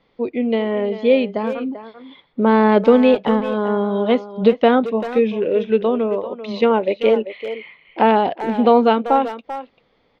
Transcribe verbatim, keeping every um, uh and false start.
Où une, heu, vieille dame m'a donné un reste de pain pour que je je le donne aux aux pigeons avec elle, heu, dans un parc.